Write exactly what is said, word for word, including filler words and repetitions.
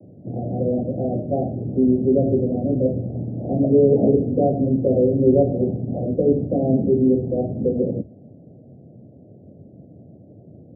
yang kita di bulan bulan ini ambil alihkan mencari nilai atau ikan ini